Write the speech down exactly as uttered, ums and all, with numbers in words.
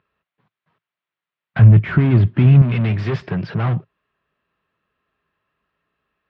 And the tree has been in existence. And I'll,